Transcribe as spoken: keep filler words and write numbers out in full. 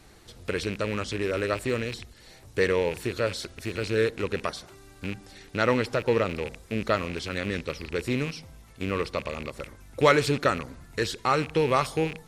presentan una serie de alegaciones, pero fíjese, fíjese lo que pasa. ¿Mm? Narón está cobrando un canon de saneamiento a sus vecinos y no lo está pagando a Ferrol. ¿Cuál es el canon? ¿Es alto, bajo?